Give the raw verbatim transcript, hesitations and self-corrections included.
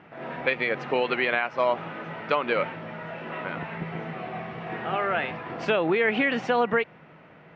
They think it's cool to be an asshole. Don't do it. Yeah. All right. So we are here to celebrate